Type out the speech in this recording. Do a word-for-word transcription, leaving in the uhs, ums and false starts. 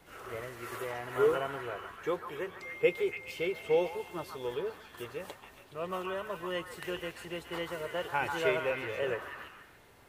Deniz gibi de yani manzaramız var. Çok güzel. Peki şey soğukluk nasıl oluyor gece? Normal oluyor ama bu eksi dört, eksi beş derece kadar. Ha şeyler. Evet.